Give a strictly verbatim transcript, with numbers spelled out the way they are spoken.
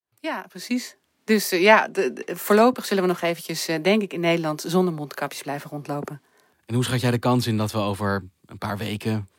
Ja, precies. Dus uh, ja, de, de, voorlopig zullen we nog eventjes, uh, denk ik, in Nederland zonder mondkapjes blijven rondlopen. En hoe schat jij de kans in dat we over een paar weken